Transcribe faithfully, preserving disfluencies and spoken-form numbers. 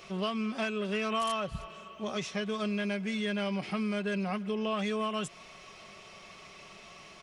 ظمأ الغراث، وأشهد أن نبينا محمدًا عبد الله ورسوله